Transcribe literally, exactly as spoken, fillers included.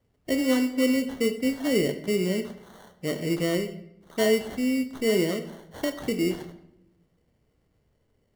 Anyone who needs to see higher premiums will enjoy pricey period subsidies.